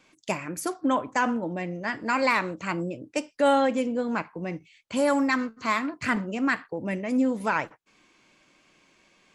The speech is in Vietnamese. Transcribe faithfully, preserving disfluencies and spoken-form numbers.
cảm xúc nội tâm của mình nó, nó làm thành những cái cơ trên gương mặt của mình. Theo năm tháng nó thành cái mặt của mình nó như vậy.